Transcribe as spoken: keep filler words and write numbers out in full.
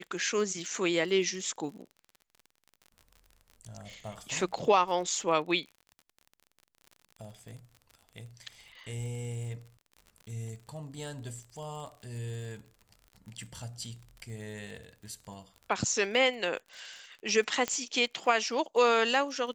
quelque chose, il faut y aller jusqu'au bout. Ah, Il parfait. faut croire en soi, oui. Parfait. Parfait. Et, et combien de fois euh, tu pratiques euh, le sport? Par semaine, euh, je pratiquais trois jours. Euh, là, aujourd'hui,